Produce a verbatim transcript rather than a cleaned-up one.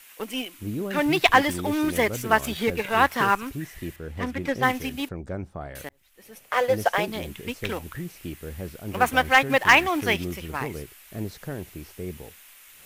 und Sie können nicht alles umsetzen, was Sie hier gehört haben, dann bitte seien Sie lieb. Es ist alles eine Entwicklung, was man vielleicht mit einundsechzig weiß.